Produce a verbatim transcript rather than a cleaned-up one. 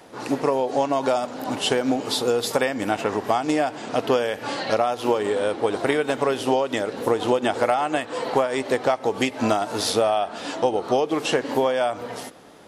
upravo onoga čemu stremi naša županija, a to je razvoj poljoprivredne proizvodnje, proizvodnja hrane koja je itekako bitna za ovo područje, koja